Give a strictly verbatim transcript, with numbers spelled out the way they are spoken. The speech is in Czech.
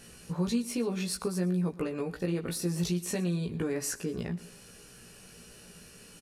hořící ložisko zemního plynu, který je prostě zřícený do jeskyně.